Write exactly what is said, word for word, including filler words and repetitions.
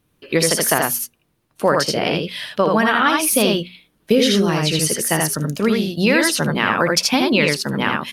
your success for today. But when I say visualize your success from three years from now or ten years from now,